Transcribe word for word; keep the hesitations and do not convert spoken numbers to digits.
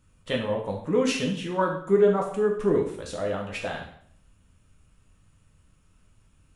General conclusions you are good enough to approve, as I understand.